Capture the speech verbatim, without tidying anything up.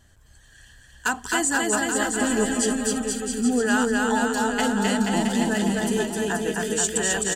Après avoir gardé le titre, Mola entre elle-même en rivalité avec Richter